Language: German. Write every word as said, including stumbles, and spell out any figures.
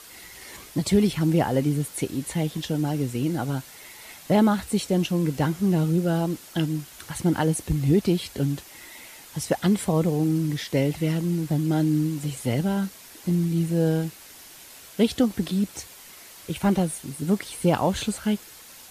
Natürlich haben wir alle dieses C E-Zeichen schon mal gesehen, aber wer macht sich denn schon Gedanken darüber, ähm, was man alles benötigt und was für Anforderungen gestellt werden, wenn man sich selber in diese Richtung begibt? Ich fand das wirklich sehr aufschlussreich.